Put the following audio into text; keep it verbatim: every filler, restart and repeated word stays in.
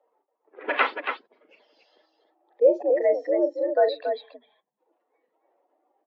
Песня «Красивые цветочки».